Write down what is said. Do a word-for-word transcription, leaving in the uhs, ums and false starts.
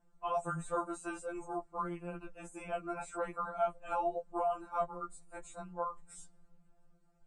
Authored Services Incorporated is the administrator of L. Ron Hubbard's fiction works.